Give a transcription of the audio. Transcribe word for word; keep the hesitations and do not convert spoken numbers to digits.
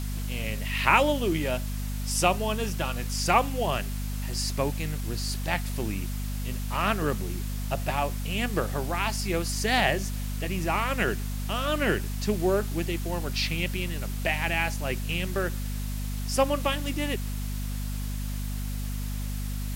And hallelujah, someone has done it. Someone has spoken respectfully and honorably about Amber. Horacio says that he's honored, honored to work with a former champion and a badass like Amber. Someone finally did it.